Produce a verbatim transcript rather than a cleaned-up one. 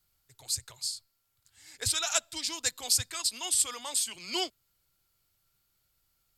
des conséquences. Et cela a toujours des conséquences, non seulement sur nous,